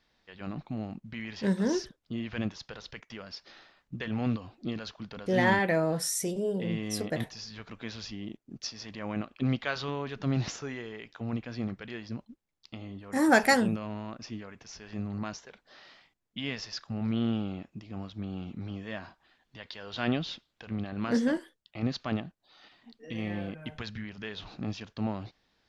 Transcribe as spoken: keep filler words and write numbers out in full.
yo, ¿no? Como vivir Ajá, ciertas y diferentes perspectivas del mundo y de las culturas del mundo. claro, sí, Eh, súper. entonces yo creo que eso sí, sí sería bueno. En mi caso, yo también estudié comunicación y periodismo. Eh, yo Ah, ahorita estoy bacán. haciendo, sí, yo ahorita estoy haciendo un máster. Y ese es como mi, digamos, mi, mi idea. De aquí a dos años, terminar el máster Ajá. en España, eh, y pues vivir de eso, en cierto modo.